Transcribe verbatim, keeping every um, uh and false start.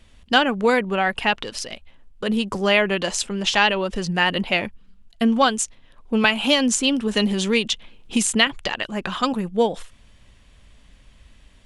Not a word would our captive say, but he glared at us from the shadow of his matted hair, and once, when my hand seemed within his reach, he snapped at it like a hungry wolf.